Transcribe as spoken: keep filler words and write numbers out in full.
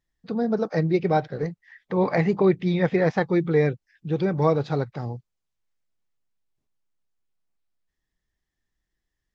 तुम्हें मतलब एनबीए की बात करें तो ऐसी कोई टीम या फिर ऐसा कोई प्लेयर जो तुम्हें बहुत अच्छा लगता हो?